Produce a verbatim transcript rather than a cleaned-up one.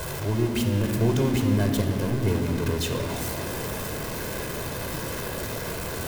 모두, 빛나, 모두 빛나게 한다는 내용의 노래죠.